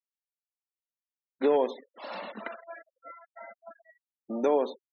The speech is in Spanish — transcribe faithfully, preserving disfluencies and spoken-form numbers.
dos, dos,